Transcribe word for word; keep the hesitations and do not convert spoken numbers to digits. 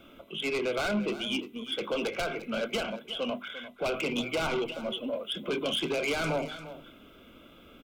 così rilevante di seconde case che noi abbiamo, che sono qualche migliaio, insomma, sono, se poi consideriamo